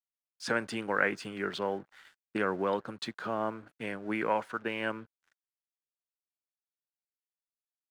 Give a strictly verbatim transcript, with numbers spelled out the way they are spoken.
seventeen or eighteen years old, they are welcome to come, and we offer them